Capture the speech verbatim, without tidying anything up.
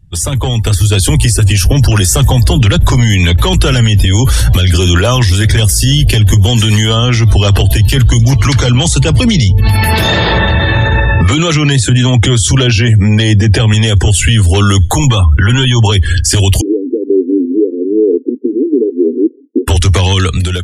cinquante associations qui s'afficheront pour les cinquante ans de la commune. Quant à la météo, malgré de larges éclaircies, quelques bandes de nuages pourraient apporter quelques gouttes localement cet après-midi. Benoît Jaunet se dit donc soulagé, mais déterminé à poursuivre le combat. Le Noeil-au-Bray s'est retrouvé. Porte-parole de la